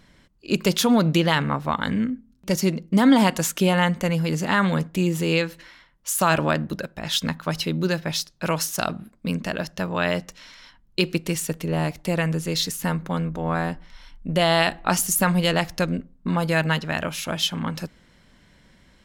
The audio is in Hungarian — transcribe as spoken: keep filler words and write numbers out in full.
Itt egy csomó dilemma van, tehát, hogy nem lehet azt kijelenteni, hogy az elmúlt tíz év szar volt Budapestnek, vagy hogy Budapest rosszabb, mint előtte volt, építészetileg, térrendezési szempontból, de azt hiszem, hogy a legtöbb magyar nagyvárosról sem mondhat.